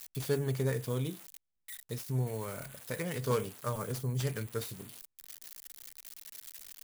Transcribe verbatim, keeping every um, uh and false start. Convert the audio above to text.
في فيلم كده ايطالي اسمه تقريبا ايطالي اه اسمه ميشن امبوسيبل.